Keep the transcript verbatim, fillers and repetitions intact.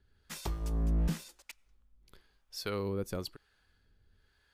So that sounds pretty